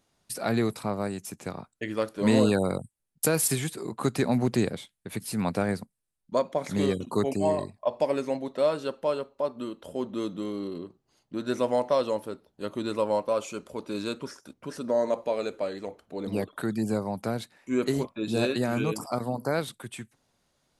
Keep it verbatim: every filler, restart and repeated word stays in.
juste aller au travail, et cetera. Mais Exactement. euh, ça, c'est juste au côté embouteillage. Effectivement, t'as raison. Bah, parce Mais que euh, pour moi, côté... à part les embouteillages, il n'y a pas, y a pas de, trop de, de, de désavantages en fait. Il n'y a que des avantages. Tu es protégé. Tout, ce- tout ce dont on a parlé, par exemple, pour les Il y a motos. que des avantages. Tu es Et il y a, protégé. il y a Tu un es... autre avantage que tu